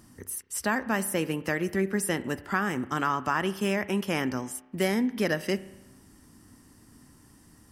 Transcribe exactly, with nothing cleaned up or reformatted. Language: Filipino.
Start by saving thirty-three percent with Prime on all body care and candles. Then get a fifty